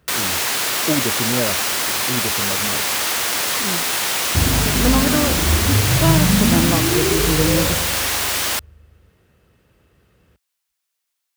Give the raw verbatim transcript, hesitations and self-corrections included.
odefinierat, odefinierat mål. Mm. Men om vi då tittar på den lagstiftning som vi